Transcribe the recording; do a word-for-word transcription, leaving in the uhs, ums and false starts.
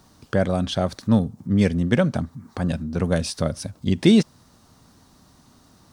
пиар-ландшафт, ну, мир не берем, там, понятно, другая ситуация. И ты